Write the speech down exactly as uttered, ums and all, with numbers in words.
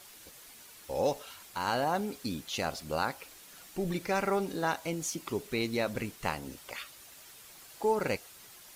O. Adam y Charles Black publicaron la Enciclopedia Británica. Correcto.